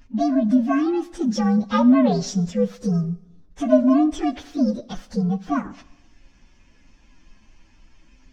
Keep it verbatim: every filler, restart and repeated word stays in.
They were designers to join admiration to esteem, till they learned to exceed esteem itself.